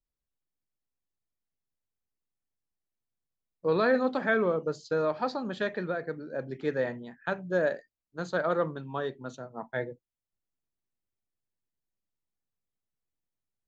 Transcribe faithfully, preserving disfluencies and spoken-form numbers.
والله نقطة حلوة، بس لو حصل مشاكل بقى قبل قبل كده، يعني حد ناس هيقرب من المايك مثلا أو حاجة.